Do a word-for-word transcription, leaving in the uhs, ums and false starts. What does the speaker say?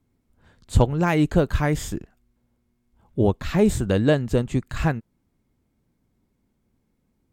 从那一刻开始，我开始的认真去看